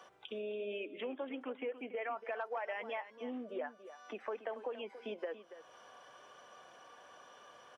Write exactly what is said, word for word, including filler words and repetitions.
que juntos inclusive fizeram aquela guarânia índia, que foi tão conhecida.